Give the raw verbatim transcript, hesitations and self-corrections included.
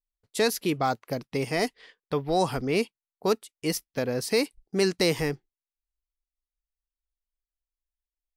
Pictures की बात करते हैं तो वो हमें कुछ इस तरह से मिलते हैं।